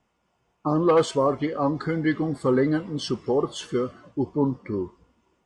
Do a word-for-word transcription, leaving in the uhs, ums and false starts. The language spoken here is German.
Anlass war die Ankündigung verlängerten Supports für Ubuntu.